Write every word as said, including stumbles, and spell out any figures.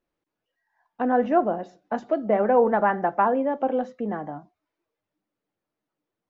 En els joves es pot veure una banda pàl·lida per l'espinada.